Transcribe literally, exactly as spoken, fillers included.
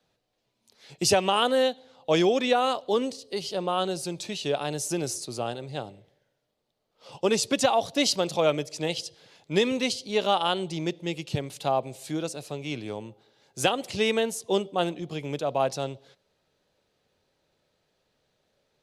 Ich ermahne Euodia und ich ermahne Syntyche, eines Sinnes zu sein im Herrn. Und ich bitte auch dich, mein treuer Mitknecht, nimm dich ihrer an, die mit mir gekämpft haben für das Evangelium, samt Clemens und meinen übrigen Mitarbeitern,